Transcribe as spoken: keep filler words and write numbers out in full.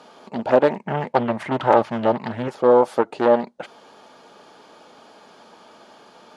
In Paddington und dem Flughafen London Heathrow verkehren